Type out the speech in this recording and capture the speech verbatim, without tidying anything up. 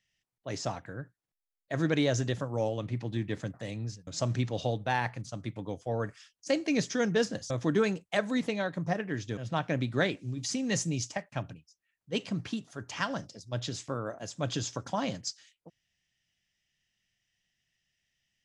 play soccer. Everybody has a different role and people do different things. Some people hold back and some people go forward. Same thing is true in business. So if we're doing everything our competitors do, it's not going to be great. And we've seen this in these tech companies. They compete for talent as much as for as much as for clients.